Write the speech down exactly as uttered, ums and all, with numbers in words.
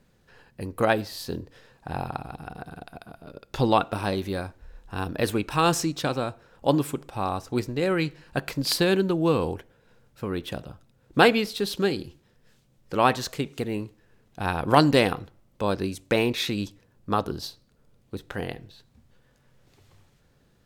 and grace and uh, polite behaviour um, as we pass each other on the footpath with nary a concern in the world for each other. Maybe it's just me, that I just keep getting uh, run down by these banshee mothers with prams.